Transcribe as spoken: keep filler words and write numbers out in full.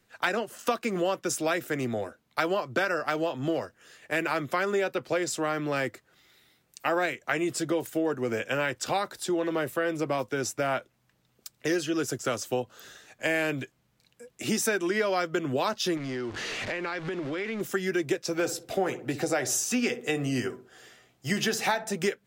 I don't fucking want this life anymore. I want better. I want more. And I'm finally at the place where I'm like, all right, I need to go forward with it. And I talked to one of my friends about this that is really successful. And he said, Leo, I've been watching you and I've been waiting for you to get to this point because I see it in you. You just had to get